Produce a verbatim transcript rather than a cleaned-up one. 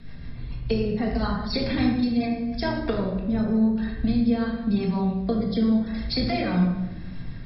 အေအေဘက်ကရခိုင်ပြည်နယ်ကျောက်တော်၊မြောက်ဦး၊မင်းပြား၊မြေပုံ၊ပုဏ္ဏားကျွန်း၊ရသေ့တောင်